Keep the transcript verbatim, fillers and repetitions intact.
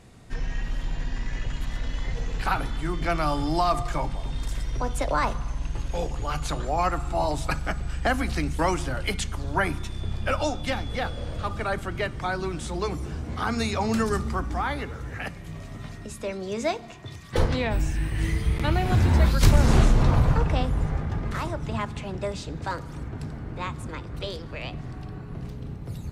God, you're gonna love Kobo. What's it like? Oh, lots of waterfalls. Everything grows there. It's great. And oh, yeah, yeah. How could I forget Pyloon Saloon? I'm the owner and proprietor. Is there music? Yes. I might want to take requests. Okay. I hope they have Trandoshan funk. That's my favorite.